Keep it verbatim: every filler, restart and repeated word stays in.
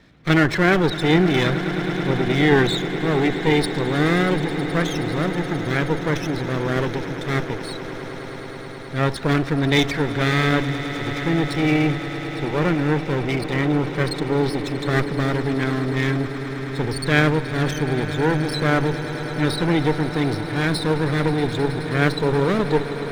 On our travels to India over the years, well, we faced a lot of different questions, a lot of different Bible questions about a lot of different topics. Now it's gone from the nature of God to the Trinity to what on earth are these annual festivals that you talk about every now and then, to the Sabbath, how should we observe the Sabbath? You know, so many different things. The Passover, how do we observe the Passover? A lot of different